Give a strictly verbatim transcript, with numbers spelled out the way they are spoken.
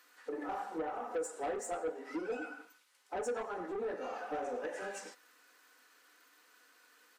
Und im achten Jahr des Reichs hat er die Dinge, als er noch ein Junge war, also rechts,